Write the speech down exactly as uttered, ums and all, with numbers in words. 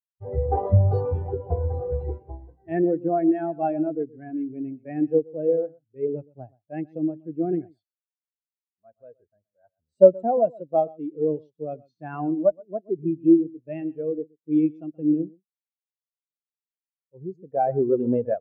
And we're joined now by another Grammy-winning banjo player, Bela Fleck. Thanks so much for joining us. My pleasure. Thanks for asking me. So tell us about the Earl Scruggs sound. What, what did he do with the banjo to create something new? Well, he's the guy who really made that